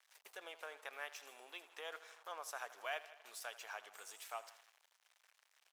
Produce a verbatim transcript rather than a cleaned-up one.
e também pela internet no mundo inteiro, na nossa rádio web, no site Rádio Brasil de Fato.